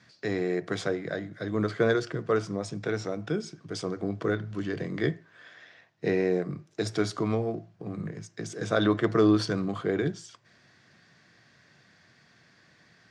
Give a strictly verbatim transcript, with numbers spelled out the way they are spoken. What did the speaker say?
Eh, pues hay, hay algunos géneros que me parecen más interesantes, empezando como por el bullerengue. Eh, esto es como un- es, es- es algo que producen mujeres.